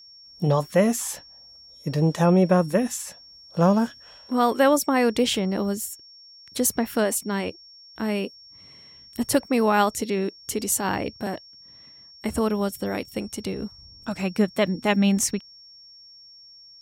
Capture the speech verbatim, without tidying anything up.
Not this? You didn't tell me about this, Lola? Well, that was my audition. It was just my first night. I it took me a while to do to decide, but I thought it was the right thing to do. Okay, good. That that means we